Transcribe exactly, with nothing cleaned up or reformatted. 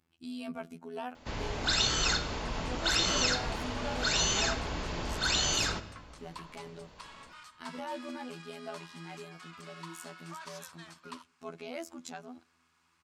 y en particular a propósito de la figura de la platicando, ¿habrá alguna leyenda originaria en la cultura de Misa que nos puedas compartir? Porque he escuchado